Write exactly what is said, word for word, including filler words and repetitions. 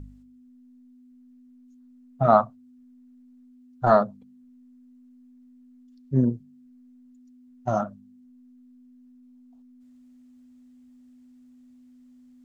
हाँ हाँ। हम्म। हाँ